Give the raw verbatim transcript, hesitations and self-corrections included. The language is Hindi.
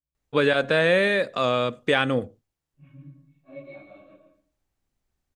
बजाता है पियानो। अरे क्या बात है।